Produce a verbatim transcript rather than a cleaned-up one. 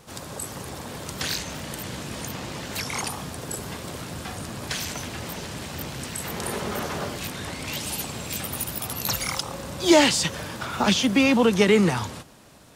Yes! I should be able to get in now.